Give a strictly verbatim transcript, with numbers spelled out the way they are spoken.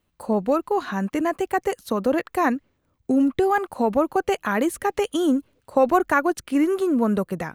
ᱠᱷᱚᱵᱚᱨ ᱠᱚ ᱦᱟᱱᱛᱮ ᱱᱟᱛᱮ ᱠᱟᱛᱮᱜ ᱥᱚᱫᱚᱨᱮᱫ ᱠᱟᱱ ᱩᱢᱴᱟᱹᱣᱟᱱ ᱠᱷᱚᱵᱚᱨ ᱠᱚᱛᱮ ᱟᱹᱲᱤᱥ ᱠᱟᱛᱮ ᱤᱧ ᱠᱷᱚᱵᱚᱨ ᱠᱟᱜᱚᱡᱽ ᱠᱤᱨᱤᱧ ᱜᱤᱧ ᱵᱚᱱᱫᱚ ᱠᱮᱫᱟ ᱾